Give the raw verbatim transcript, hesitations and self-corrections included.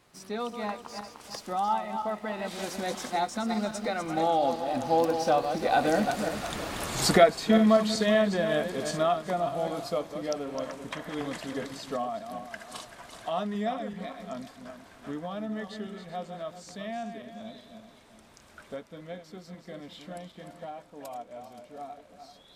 Still get straw incorporated into this mix and have something that's going to mold and hold itself together. If it's got too much sand in it, it's not going to hold itself together, particularly once we get the straw in. On the other hand, we want to make sure that it has enough sand in it that the mix isn't going to shrink and crack a lot as it dries.